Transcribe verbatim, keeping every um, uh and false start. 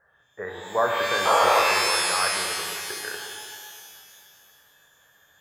A large percentage of people who are not native English speakers.